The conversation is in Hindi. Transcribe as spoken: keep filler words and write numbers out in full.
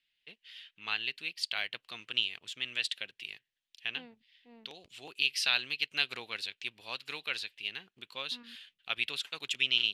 मान ले तू एक स्टार्टअप कंपनी है, उसमें इन्वेस्ट करती है है ना, तो वो एक साल में कितना ग्रो कर सकती है? बहुत ग्रो कर सकती है ना, बिकॉज अभी तो उसका कुछ भी नहीं